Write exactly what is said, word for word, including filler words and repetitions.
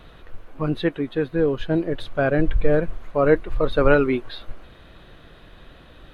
Once it reaches the ocean, its parent care for it for several weeks.